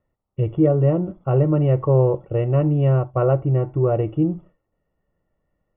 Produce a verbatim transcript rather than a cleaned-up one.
Ekialdean Alemaniako Renania-Palatinatuarekin